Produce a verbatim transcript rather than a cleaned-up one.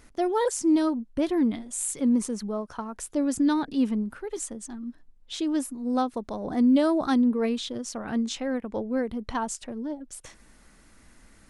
There was no bitterness in Missus Wilcox. There was not even criticism. She was lovable, and no ungracious or uncharitable word had passed her lips.